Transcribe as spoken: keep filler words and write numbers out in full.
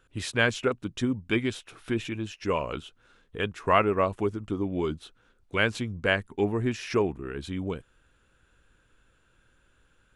He snatched up the two biggest fish in his jaws and trotted off with them to the woods, glancing back over his shoulder as he went.